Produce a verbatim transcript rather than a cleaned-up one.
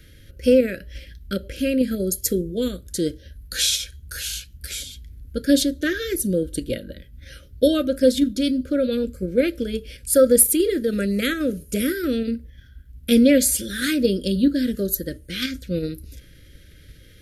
pair of pantyhose to walk to because your thighs move together, or because you didn't put them on correctly, so the seat of them are now down and they're sliding and you got to go to the bathroom.